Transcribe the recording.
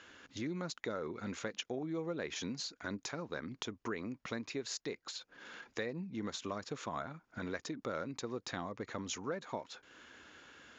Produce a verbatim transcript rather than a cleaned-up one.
You must go and fetch all your relations and tell them to bring plenty of sticks. Then you must light a fire and let it burn till the tower becomes red hot.